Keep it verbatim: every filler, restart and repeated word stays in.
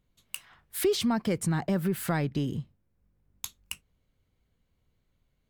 Fish market na every Friday.